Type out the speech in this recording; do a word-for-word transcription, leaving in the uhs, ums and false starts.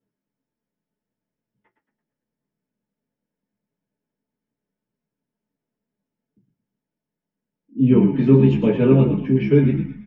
Yok biz onu hiç başaramadık. Çünkü şöyle diyeyim.